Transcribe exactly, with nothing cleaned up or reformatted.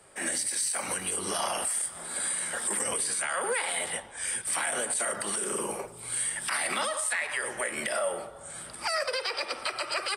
And this to someone you love. Roses are red, violets are blue. I'm outside your window.